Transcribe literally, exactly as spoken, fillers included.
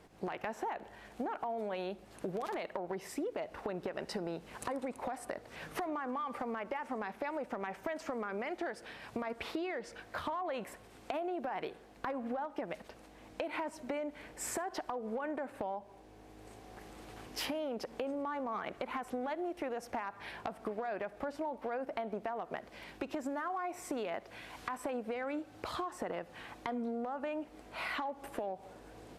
like I said, not only want it or receive it when given to me, I request it from my mom, from my dad, from my family, from my friends, from my mentors, my peers, colleagues, anybody. I welcome it. It has been such a wonderful change in my mind. It has led me through this path of growth, of personal growth and development, because now I see it as a very positive and loving, helpful